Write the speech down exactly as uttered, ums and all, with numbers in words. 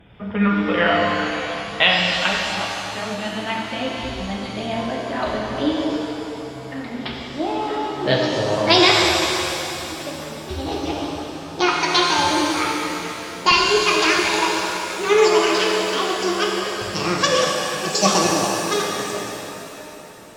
I'm gonna clear out. And I talked to her the next day, and then today I worked out with me. Um, yeah. That's cool. I know. Yeah, okay. Normally when I'm